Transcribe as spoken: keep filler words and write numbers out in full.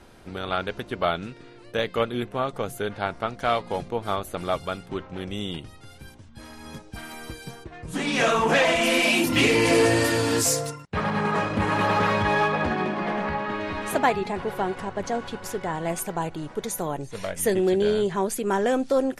เมืองลาวในปัจจุบันแต่ก่อนอื่นพวกเราขอเชิญทานฟังข่าวของพวกเราสำหรับวันพุธมื้อนี้ วี โอ เอ News สบายดีท่านผู้ฟังข้าพเจ้าทิพย์สุดาและสบายดีพุทธสอนซึ่งมื้อนี้เฮาสิมาเริ่มต้น